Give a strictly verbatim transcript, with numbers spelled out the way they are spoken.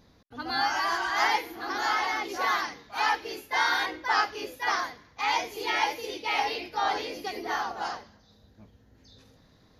हमारा अर्ज, हमारा निशान, पाकिस्तान पाकिस्तान। एल सी आई सी कैडेट कॉलेज जिंदाबाद।